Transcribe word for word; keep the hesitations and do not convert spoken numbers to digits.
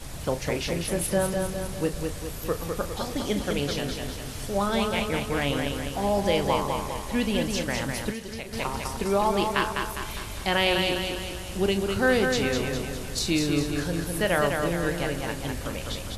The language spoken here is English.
filtration system with, with, with for, for all the information flying at your brain all day long, through the Instagrams, through the TikToks, through all the apps. And I would encourage you to consider where you're getting that information.